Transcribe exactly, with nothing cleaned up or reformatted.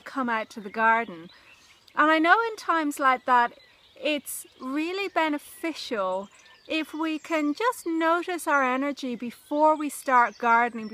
come out to the garden. And I know in times like that it's really beneficial if we can just notice our energy before we start gardening,